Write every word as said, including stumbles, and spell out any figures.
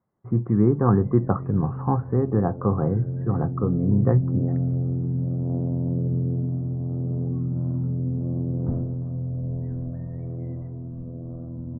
Situé dans le département français de la Corrèze, sur la commune d'Altignac.